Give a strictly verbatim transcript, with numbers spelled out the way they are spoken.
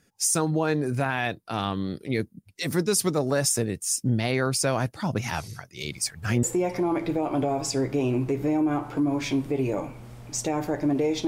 someone that, um, you know, if this were the list and it's May or so, I'd probably have them around the eighties or nineties. It's the Economic Development Officer again, the Valemount promotion video. Staff recommendation.